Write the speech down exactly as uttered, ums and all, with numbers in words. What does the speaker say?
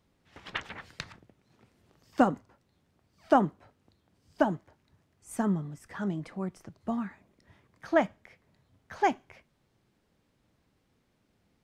Thump, thump, thump. Someone was coming towards the barn. Click, click.